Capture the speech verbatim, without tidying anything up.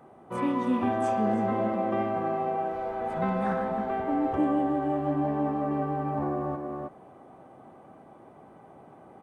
這夜前從難碰見